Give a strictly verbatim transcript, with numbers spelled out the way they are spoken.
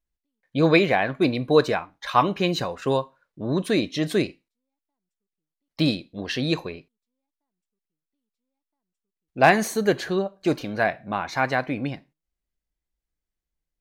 由维然为您播讲长篇小说《无罪之罪》第五十一回。兰斯的车就停在玛莎家对面。